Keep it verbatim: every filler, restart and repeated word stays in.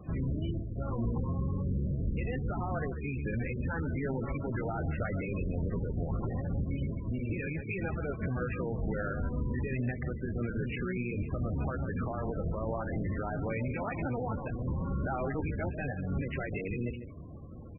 It is the holiday season, a time of year when people go out and try dating a little bit more. You know, you see enough of those commercials where you're getting necklaces under the tree and someone parks the car with a bow on it in your driveway, and you go, I kind of want them. No, it'll be no sense when they try dating.